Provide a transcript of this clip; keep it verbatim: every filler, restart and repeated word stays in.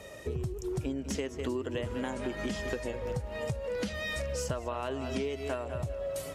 इनसे दूर रहना भी इश्क है। सवाल ये था